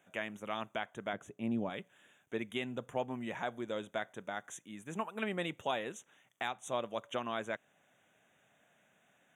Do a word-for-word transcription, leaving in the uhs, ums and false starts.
games that aren't back-to-backs anyway. But again, the problem you have with those back-to-backs is there's not going to be many players outside of like John Isaac